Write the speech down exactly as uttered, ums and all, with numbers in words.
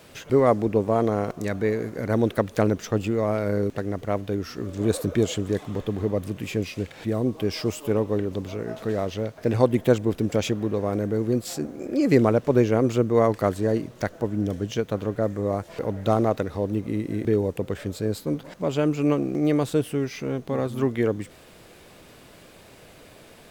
Była budowana, jakby remont kapitalny przychodził tak naprawdę już w dwudziestym pierwszym wieku, bo to był chyba dwa tysiące piąty, szósty rok, o ile dobrze kojarzę. Ten chodnik też był w tym czasie budowany, był, więc nie wiem, ale podejrzewam, że była okazja i tak powinno być, że ta droga była oddana, ten chodnik i, i było to poświęcenie. Stąd uważam, że no, nie ma sensu już po raz drugi robić.